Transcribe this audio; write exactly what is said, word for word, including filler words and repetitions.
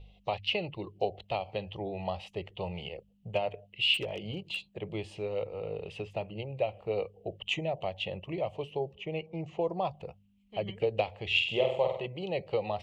pacientul opta pentru mastectomie, dar și aici trebuie să, să stabilim dacă opțiunea pacientului a fost o opțiune informată. Mm-hmm. Adică dacă știa foarte bine că